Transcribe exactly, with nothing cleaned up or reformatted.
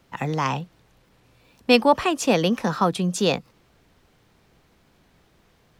而来。美国派遣林肯号军舰